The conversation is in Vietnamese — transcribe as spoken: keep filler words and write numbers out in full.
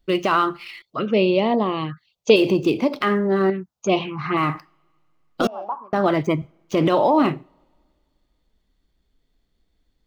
Lựa chọn, bởi vì á là chị thì chị thích ăn, a, chè hạt, ở ngoài Bắc người ta gọi là chè chè đỗ à.